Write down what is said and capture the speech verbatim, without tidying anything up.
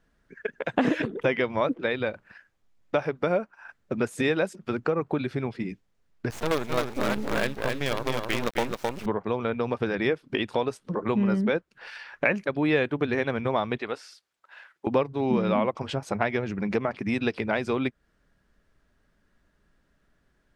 تجمعات العيلة بحبها، بس هي للأسف بتتكرر كل فين وفين، بسبب ان هو إن عيلة امي يعتبر بعيدة خالص، مش بروح لهم لان هم في الارياف بعيد خالص، بروح لهم امم. مناسبات. عيلة ابويا يا دوب اللي هنا منهم عمتي بس، وبرضه امم. العلاقة مش احسن حاجة، مش بنتجمع كتير، لكن عايز اقول لك